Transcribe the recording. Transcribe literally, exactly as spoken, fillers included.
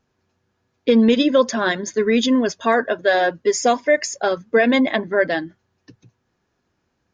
In medieval times the region was part of the bishoprics of Bremen and Verden.